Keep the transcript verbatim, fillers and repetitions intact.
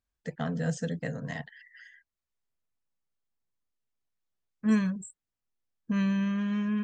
って感じはするけどね。うん。うー